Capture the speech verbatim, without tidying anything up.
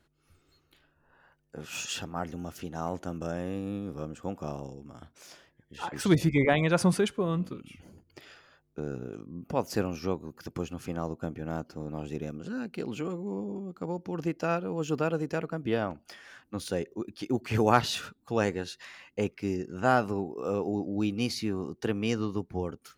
Chamar-lhe uma final também, vamos com calma. Ah, se o Benfica ganha já são seis pontos. Uh, pode ser um jogo que depois no final do campeonato nós diremos ah, aquele jogo acabou por ditar ou ajudar a ditar o campeão. Não sei, o que, o que eu acho, colegas, é que dado uh, o, o início tremido do Porto